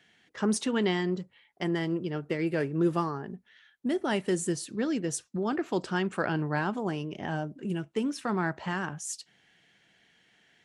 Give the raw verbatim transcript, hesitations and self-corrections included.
comes to an end, and then, you know, there you go, you move on. Midlife is this really this wonderful time for unraveling, uh, you know, things from our past.